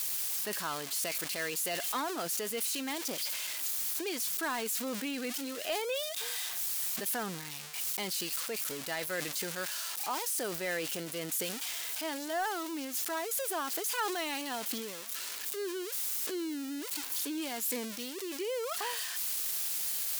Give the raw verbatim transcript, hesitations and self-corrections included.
The college secretary said, almost as if she meant it, "Miss Price will be with you any?" The phone rang, and she quickly diverted to her also very convincing, "Hello, Miss Price's office. How may I help you?" Mm-hmm. Mm-hmm. Yes, indeed, you do.